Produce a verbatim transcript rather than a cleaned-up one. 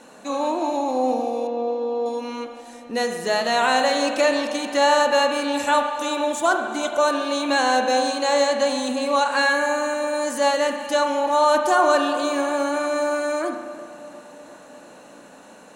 نزل عليك الكتاب بالحق مصدقا لما بين يديه وأنزل التوراة والإنجيل